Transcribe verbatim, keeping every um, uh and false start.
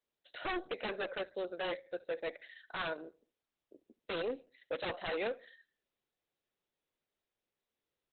because the crystal is a very specific um, thing, which I'll tell you.